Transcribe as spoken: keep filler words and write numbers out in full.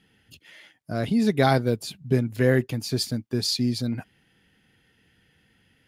Uh, he's a guy that's been very consistent this season.